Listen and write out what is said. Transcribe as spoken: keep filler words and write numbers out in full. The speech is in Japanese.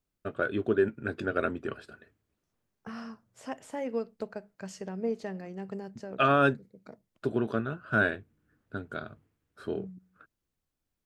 なんか横で泣きながら見てましたね。ああ、さ、最後とかかしら、メイちゃんがいなくなっちゃうとこああ、ろとか。ところかなはい。なんか、そう。うん